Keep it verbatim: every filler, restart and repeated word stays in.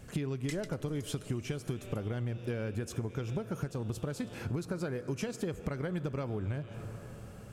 Какие лагеря, которые все-таки участвуют в программе э, детского кэшбэка, хотел бы спросить. Вы сказали, участие в программе добровольное.